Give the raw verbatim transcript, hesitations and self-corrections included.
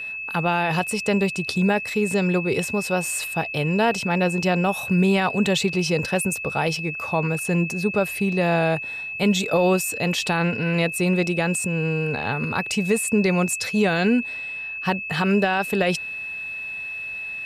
Aber hat sich denn durch die Klimakrise im Lobbyismus was verändert? Ich meine, da sind ja noch mehr unterschiedliche Interessensbereiche gekommen. Es sind super viele N G Os entstanden. Jetzt sehen wir die ganzen ähm, Aktivisten demonstrieren. Hat, haben da vielleicht